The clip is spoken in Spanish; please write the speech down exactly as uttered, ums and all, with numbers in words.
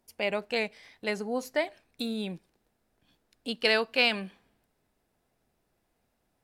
Espero que les guste y, y creo que